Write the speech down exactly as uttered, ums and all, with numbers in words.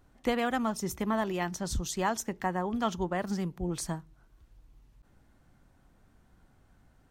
Té a veure amb el sistema d'aliances socials que cada un dels governs impulsa.